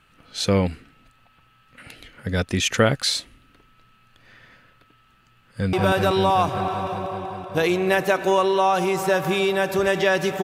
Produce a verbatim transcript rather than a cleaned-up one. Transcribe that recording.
So I got these tracks. And عباد الله فإن تقوى الله سفينة نجاتكم